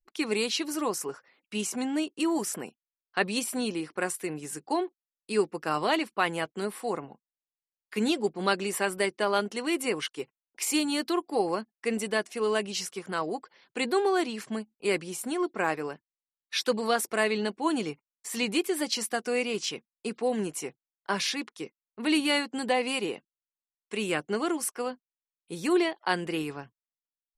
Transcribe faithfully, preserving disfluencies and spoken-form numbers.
ошибки в речи взрослых, письменной и устной, объяснили их простым языком и упаковали в понятную форму. Книгу помогли создать талантливые девушки. Ксения Туркова, кандидат филологических наук, придумала рифмы и объяснила правила. Чтобы вас правильно поняли, следите за чистотой речи и помните, ошибки влияют на доверие. Приятного русского. Юля Андреева.